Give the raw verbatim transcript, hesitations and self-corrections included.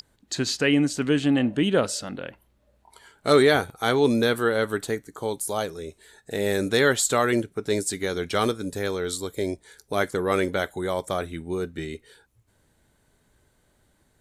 to stay in this division and beat us Sunday. Oh, yeah. I will never, ever take the Colts lightly. And they are starting to put things together. Jonathan Taylor is looking like the running back we all thought he would be.